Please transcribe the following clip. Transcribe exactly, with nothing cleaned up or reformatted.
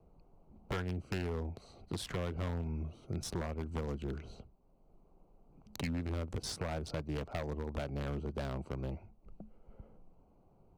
Burning fields, destroyed homes, and slaughtered villagers. Do you even have the slightest idea of how little that narrows it down for me?